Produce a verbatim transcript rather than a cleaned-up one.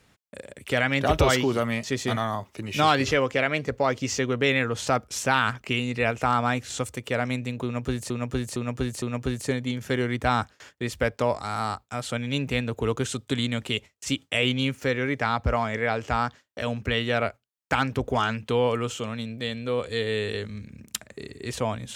Eh, chiaramente poi scusami sì, sì. No, no, no, finisci. No, dicevo, chiaramente poi chi segue bene lo sa, sa che in realtà Microsoft è chiaramente in una posizione, una posizione, una posizione, una posizione di inferiorità rispetto a, a Sony e Nintendo. Quello che sottolineo è che sì, è in inferiorità, però in realtà è un player tanto quanto lo sono Nintendo e, e Sony.